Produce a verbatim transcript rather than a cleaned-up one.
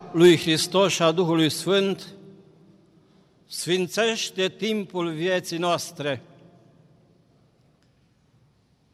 lui Hristos și a Duhului Sfânt, sfințește timpul vieții noastre.